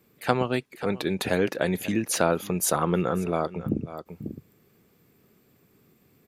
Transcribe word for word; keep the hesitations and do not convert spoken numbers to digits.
Kammerig und enthält eine Vielzahl von Samenanlagen.